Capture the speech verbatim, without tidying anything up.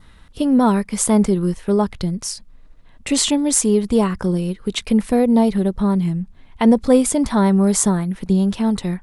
King Mark assented with reluctance. Tristram received the accolade which conferred knighthood upon him, and the place and time were assigned for the encounter.